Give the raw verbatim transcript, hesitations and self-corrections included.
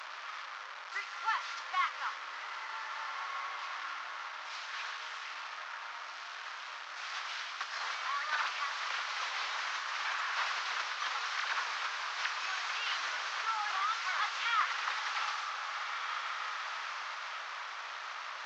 Request backup.